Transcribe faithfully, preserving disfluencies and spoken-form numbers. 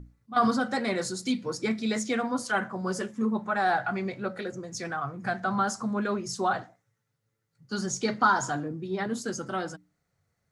vamos a tener esos tipos. Y aquí les quiero mostrar cómo es el flujo para, a mí me, lo que les mencionaba, me encanta más como lo visual. Entonces, ¿qué pasa? Lo envían ustedes a través de